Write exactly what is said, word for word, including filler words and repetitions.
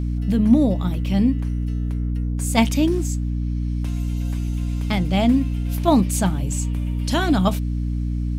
the More icon, Settings, and then Font Size. Turn off